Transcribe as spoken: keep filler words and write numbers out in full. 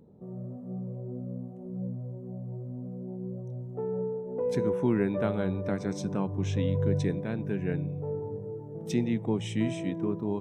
这个妇人当然大家知道不是一个简单的人，经历过许许多多